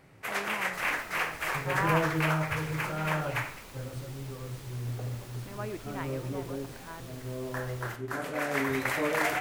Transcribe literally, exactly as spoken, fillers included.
ไม่ว่าอยู่ที่ไหนก็ไม่ได้